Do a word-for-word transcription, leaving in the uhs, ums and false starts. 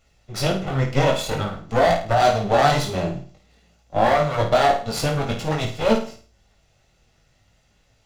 exemplary gifts that are brought by the wise men on or about December the twenty-fifth.